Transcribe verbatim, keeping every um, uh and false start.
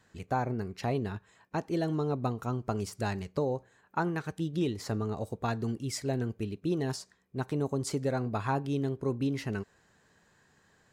militar ng China at ilang mga bangkang pangisda nito ang nakatigil sa mga okupadong isla ng Pilipinas na kinukonsiderang bahagi ng probinsya ng